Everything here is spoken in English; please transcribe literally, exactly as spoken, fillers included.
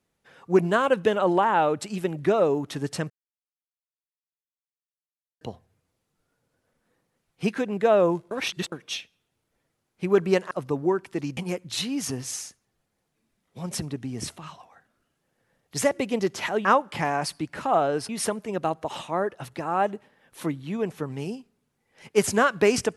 would not have been allowed to even go to the temple. He couldn't go to church. He would be an out of the work that he did. And yet Jesus wants him to be his follower. Does that begin to tell you outcast because you something about the heart of God for you and for me? It's not based upon